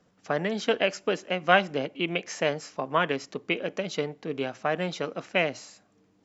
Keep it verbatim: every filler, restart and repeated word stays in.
Financial experts advise that it makes sense for mothers to pay attention to their financial affairs